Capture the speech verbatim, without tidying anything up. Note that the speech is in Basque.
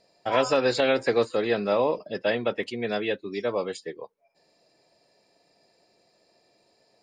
Arraza desagertzeko zorian dago eta hainbat ekimen abiatu dira babesteko.